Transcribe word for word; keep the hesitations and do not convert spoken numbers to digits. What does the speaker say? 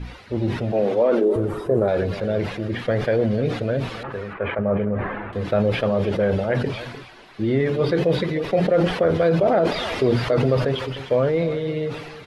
Tudo com bom óleo, sei lá, é um cenário que o Bitcoin caiu muito, né? A gente está chamado no, tá no chamado de bear market. E você conseguiu comprar Bitcoin mais barato. Você está com bastante Bitcoin e